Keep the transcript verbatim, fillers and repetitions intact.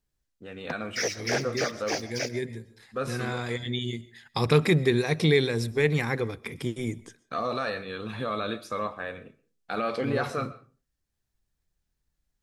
يعني انا مش مش ده بحب جامد جدا، الخمسه قوي. ده جامد جدا. ده بس انا يعني اعتقد الاكل الاسباني عجبك اكيد. اه لا يعني لا يعلى عليه بصراحه يعني. لو هتقول لي اه. احسن